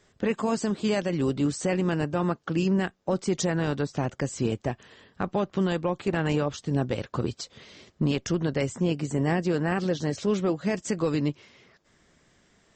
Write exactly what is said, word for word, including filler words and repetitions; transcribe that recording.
Preko osam hiljada ljudi u selima na domak Klivna odsječeno je od ostatka svijeta, a potpuno je blokirana i opština Berković. Nije čudno da je snijeg iznenadio nadležne službe u Hercegovini,